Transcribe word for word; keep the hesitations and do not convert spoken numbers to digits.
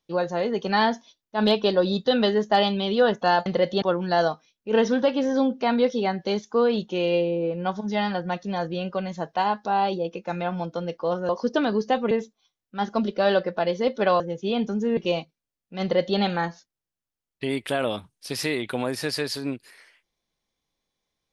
igual, ¿sabes? De que nada más cambia que el hoyito en vez de estar en medio está entretiene por un lado. Y resulta que ese es un cambio gigantesco y que no funcionan las máquinas bien con esa tapa y hay que cambiar un montón de cosas. Justo me gusta porque es más complicado de lo que parece, pero sí, entonces de que me entretiene más. Sí, claro. Sí, sí, y como dices, es un